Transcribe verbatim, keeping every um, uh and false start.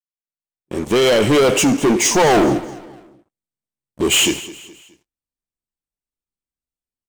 And they are here to control the ship.